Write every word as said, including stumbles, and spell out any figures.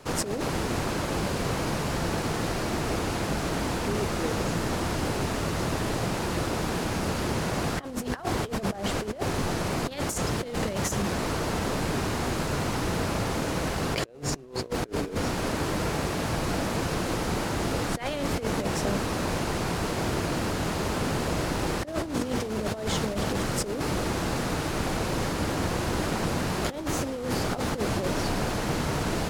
zu. Haben Sie auch Ihre Beispiele? Jetzt Bildwechsel. Grenzenlos ausgebildet. Sei ein Bildwechsel. Hören Sie den Geräuschen richtig zu. Grenzenlos auf Bildwechsel.